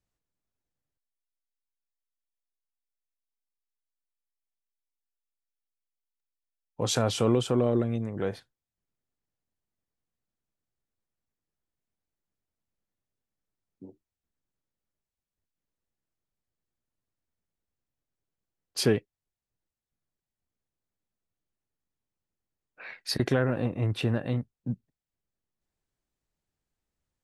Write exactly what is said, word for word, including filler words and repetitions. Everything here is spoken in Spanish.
O sea, solo, solo hablan en inglés. Sí, sí, claro, en, en China, en,